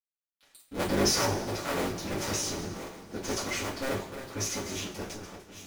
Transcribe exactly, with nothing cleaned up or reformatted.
L'adolescent rencontre alors qu'il est facile, peut être chanteur, rester digitateur.